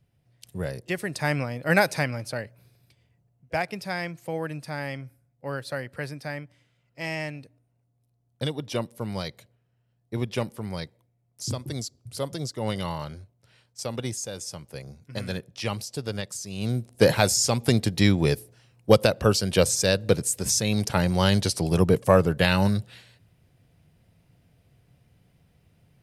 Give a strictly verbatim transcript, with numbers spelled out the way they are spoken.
Right. Different timeline, or not timeline, sorry. Back in time, forward in time, or sorry, present time. And and it would jump from like, it would jump from like, something's something's going on, somebody says something, mm-hmm. and then it jumps to the next scene that has something to do with what that person just said, but it's the same timeline, just a little bit farther down.